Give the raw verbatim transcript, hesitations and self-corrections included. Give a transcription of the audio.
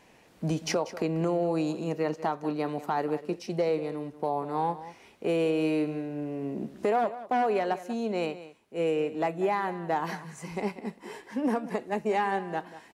di ciò che noi in realtà vogliamo fare, perché ci deviano un po', no? E, però poi alla fine eh, la ghianda, una bella ghianda,